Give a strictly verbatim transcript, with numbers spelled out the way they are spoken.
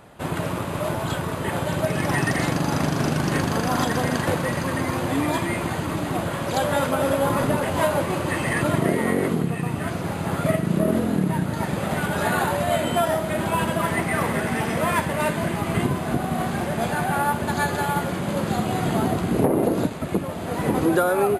Ang daming